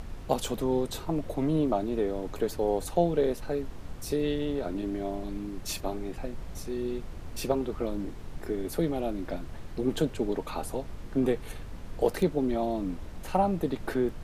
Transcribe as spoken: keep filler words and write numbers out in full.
아, 저도 참 고민이 많이 돼요. 그래서 서울에 살지 아니면 지방에 살지, 지방도 그런 그 소위 말하는 그러니까 농촌 쪽으로 가서. 근데 어떻게 보면 사람들이 그